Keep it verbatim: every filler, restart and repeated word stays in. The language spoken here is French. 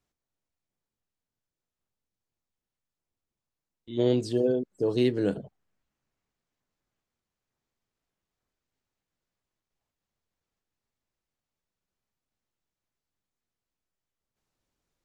Mon Dieu, c'est horrible.